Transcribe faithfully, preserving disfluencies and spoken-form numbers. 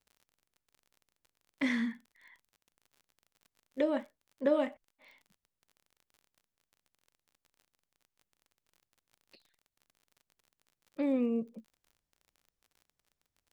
Đúng rồi, đúng rồi. Ừ,